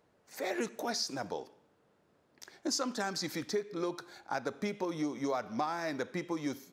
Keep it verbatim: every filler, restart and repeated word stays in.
Very questionable. And sometimes if you take a look at the people you, you admire and the people you